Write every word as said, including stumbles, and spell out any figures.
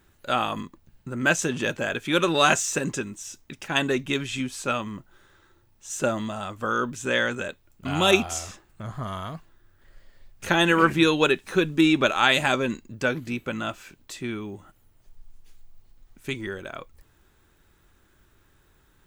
um, the message at that, if you go to the last sentence, it kind of gives you some some uh, verbs there that uh, might uh-huh. kind of reveal what it could be, but I haven't dug deep enough to figure it out.